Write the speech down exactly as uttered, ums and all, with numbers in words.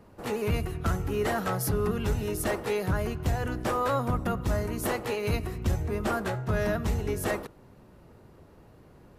आंकी हासू लुई सके हाई करू तो होटो परी सके जब मदप मिली सके।